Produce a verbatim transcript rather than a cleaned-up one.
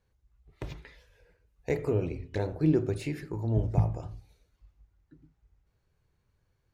Eccolo lì, tranquillo e pacifico come un papa.